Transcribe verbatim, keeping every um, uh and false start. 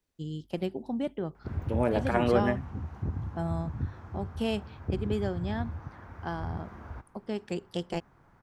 thì cái đấy cũng không biết được. Đúng rồi, là Đấy là rủi căng luôn ro. đấy. Ờ, ok. Thế thì bây giờ nhá. Ờ, ok, cái cái cái